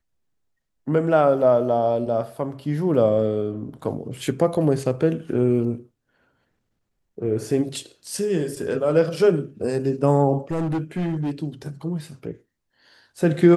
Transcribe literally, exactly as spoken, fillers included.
Même la, la, la, la femme qui joue, là, euh, comment, je sais pas comment elle s'appelle. euh, euh, c'est une, ch- c'est, c'est- elle a l'air jeune. Elle est dans plein de pubs et tout. Putain, comment elle s'appelle? Celle que